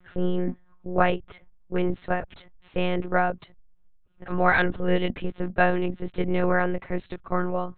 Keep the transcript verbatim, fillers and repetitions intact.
clean, white, windswept, sand-rubbed. A more unpolluted piece of bone existed nowhere on the coast of Cornwall.